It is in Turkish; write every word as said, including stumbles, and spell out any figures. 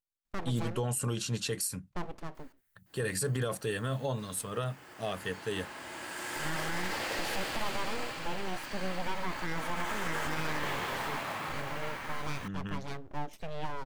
Tabii İyi bir canım. donsunu içini çeksin. Tabii tabii. Gerekirse bir hafta yeme, ondan sonra afiyetle ye. Valla teşekkür ederim. Benim eski bilgileri de tazeledim. Ben bayağı iyi oldu. Yani bunu böyle yapacağım. Bu işte iyi oldu.